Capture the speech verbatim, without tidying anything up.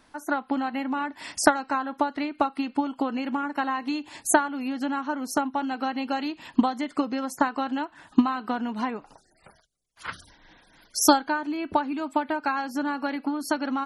र पुनर्निर्माण, सड़क कालोपत्री, पक्की पुलको निर्माणका लागि चालू योजनाहरू सम्पन्न गर्ने गरी बजेटको व्यवस्था गर्न माग गर्नुभयो। सरकारले पहिलो पटक आयोजना गरेको सगरमाथा